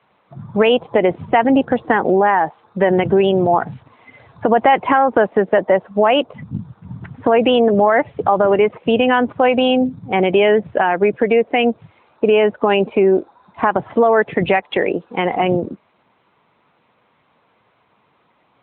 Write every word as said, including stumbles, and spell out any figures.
rate that is seventy percent less than the green morph. So what that tells us is that this white soybean morph, although it is feeding on soybean and it is uh, reproducing, it is going to have a slower trajectory and, and